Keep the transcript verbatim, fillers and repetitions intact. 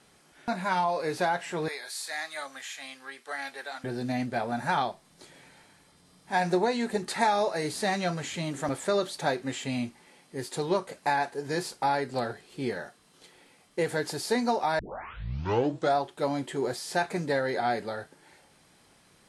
Bell and Howell is actually a Sanyo machine rebranded under the name Bell and Howell. And the way you can tell a Sanyo machine from a Philips type machine is to look at this idler here. If it's a single idler, no belt going to a secondary idler,